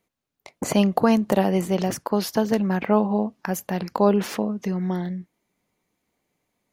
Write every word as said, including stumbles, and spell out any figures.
Se encuentra desde las costas del Mar Rojo hasta el Golfo de Omán.